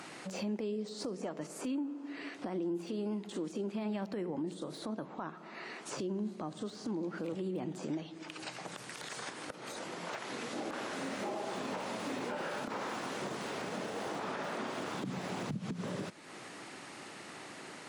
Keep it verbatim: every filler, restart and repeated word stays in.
谦卑受教的心，来聆听主今天要对我们所说的话。请宝珠师母和丽良姐妹。